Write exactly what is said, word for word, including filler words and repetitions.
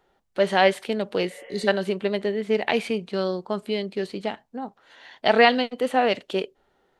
Pues sabes que no puedes, o sea, no simplemente es decir, ay, sí, yo confío en Dios y ya. No, es realmente saber que